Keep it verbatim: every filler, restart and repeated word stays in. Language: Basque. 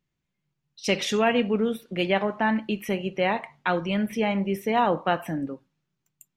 Sexuari buruz gehiagotan hitz egiteak audientzia indizea aupatzen du.